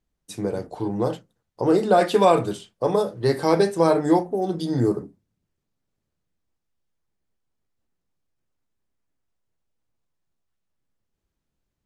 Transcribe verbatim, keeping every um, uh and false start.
veren kurumlar. Ama illaki vardır. Ama rekabet var mı yok mu onu bilmiyorum.